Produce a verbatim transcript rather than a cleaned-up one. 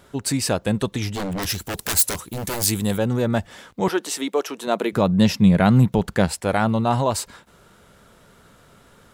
sa tento týždeň v našich podcastoch intenzívne venujeme. Môžete si vypočuť napríklad dnešný ranný podcast Ráno nahlas.